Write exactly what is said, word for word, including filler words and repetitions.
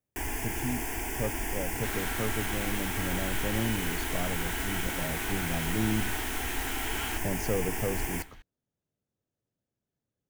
Petit took, uh, took a perfect game into the ninth inning. He was spotted a three, uh, three run lead, and so the coast was